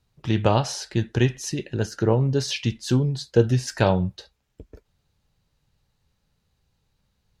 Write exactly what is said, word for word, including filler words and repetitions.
Pli bass ch'il prezi ellas grondas stizuns da discount.